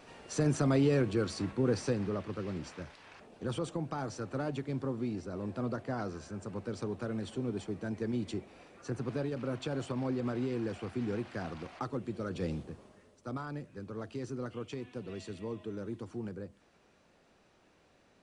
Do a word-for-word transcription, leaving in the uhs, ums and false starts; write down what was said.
senza mai ergersi, pur essendo la protagonista. E la sua scomparsa, tragica e improvvisa, lontano da casa, senza poter salutare nessuno dei suoi tanti amici, senza poter riabbracciare sua moglie Mariella e suo figlio Riccardo, ha colpito la gente. Stamane, dentro la chiesa della Crocetta, dove si è svolto il rito funebre,